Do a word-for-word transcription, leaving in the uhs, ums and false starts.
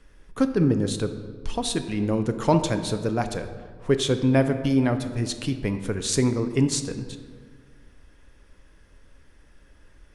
Could the minister possibly know the contents of the letter, which had never been out of his keeping for a single instant?